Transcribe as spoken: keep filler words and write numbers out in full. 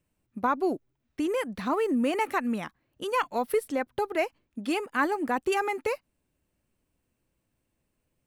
ᱵᱟᱹᱵᱩ, ᱛᱤᱱᱟᱹᱜ ᱫᱷᱟᱣ ᱤᱧ ᱢᱮᱱ ᱟᱠᱟᱫ ᱢᱮᱭᱟ ᱤᱧᱟᱜ ᱚᱯᱷᱤᱥ ᱞᱮᱯᱴᱚᱯ ᱨᱮ ᱜᱮᱢ ᱟᱞᱚᱢ ᱜᱟᱛᱤᱜᱼᱟ ᱢᱮᱱᱛᱮ ?